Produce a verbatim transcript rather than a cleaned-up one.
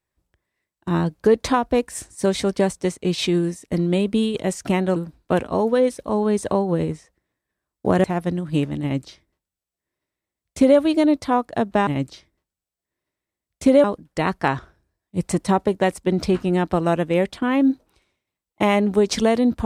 Uh, good topics, social justice issues, and maybe a scandal, but always, always, always, what have a New Haven edge. Today we're going to talk about edge. Today about DACA. It's a topic that's been taking up a lot of airtime and which led in part